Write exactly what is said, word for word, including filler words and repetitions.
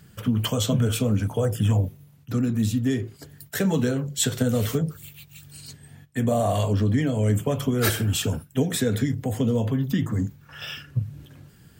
ou trois cents personnes, je crois, qui ont donné des idées très modernes, certains d'entre eux. Et ben, aujourd'hui, on n'arrive pas à trouver la solution. Donc, c'est un truc profondément politique, oui.